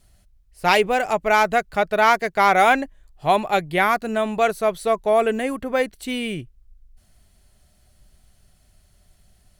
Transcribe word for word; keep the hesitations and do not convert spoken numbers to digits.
Cyber अपराधक खतराक कारण हम अज्ञात नम्बर सभसँ कॉल नहि उठबैत छी।